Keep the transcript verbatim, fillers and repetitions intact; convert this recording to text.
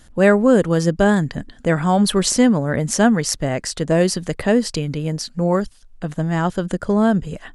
Where wood was abundant, their homes were similar in some respects to those of the coast Indians north of the mouth of the Columbia.